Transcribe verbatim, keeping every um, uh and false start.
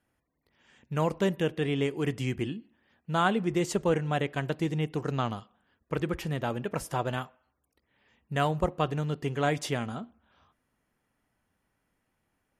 Northern ടെറിട്ടറിയിലെ ഒരു ദ്വീപിൽ നാല് വിദേശ പൌരന്മാരെ കണ്ടെത്തിയതിനെ തുടർന്നാണ് പ്രതിപക്ഷ നേതാവിന്റെ പ്രസ്താവന. നവംബർ പതിനൊന്ന് തിങ്കളാഴ്ചയാണ്